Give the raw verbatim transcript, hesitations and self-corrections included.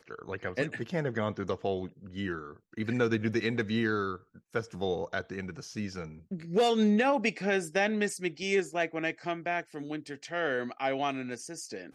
Like I was and, like, they can't have gone through the whole year, even though they do the end of year festival at the end of the season. Well, no, because then Miss McGee is like, when I come back from winter term, I want an assistant.